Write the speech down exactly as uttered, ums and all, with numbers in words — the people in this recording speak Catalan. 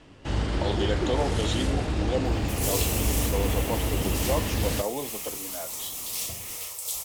El director del casino podrà modificar els mínims de les apostes dels jocs o taules determinats.